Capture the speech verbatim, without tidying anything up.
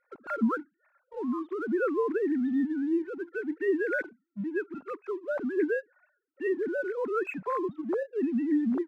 Ondan sonra biraz orada elimizi yıkadık tabii teyzeler. Bize fırsat çok vermedi. Teyzeler orada şifa olsun diye elini